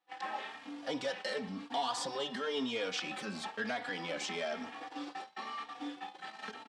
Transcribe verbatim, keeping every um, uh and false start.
and get an awesomely green Yoshi, because, or not green Yoshi, um,